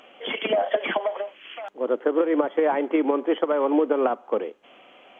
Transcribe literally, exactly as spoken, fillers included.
সেটি আসলে সমগ্র গত ফেব্রুয়ারি মাসে আইনটি মন্ত্রিসভায় অনুমোদন লাভ করে।